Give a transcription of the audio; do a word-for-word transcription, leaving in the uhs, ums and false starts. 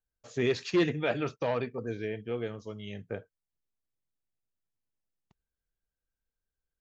pazzeschi a livello storico, ad esempio, che non so niente.